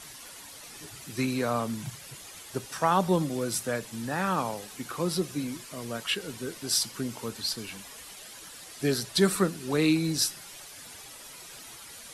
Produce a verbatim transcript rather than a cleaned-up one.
The um, the problem was that now, because of the election, the, the Supreme Court decision, there's different ways